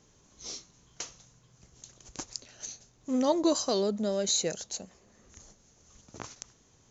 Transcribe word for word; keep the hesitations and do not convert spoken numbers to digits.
много холодного сердца